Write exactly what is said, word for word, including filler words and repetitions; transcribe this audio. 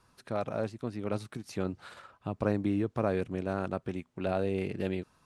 buscar a ver si consigo la suscripción a Prime Video para verme la, la película de, de Amigos.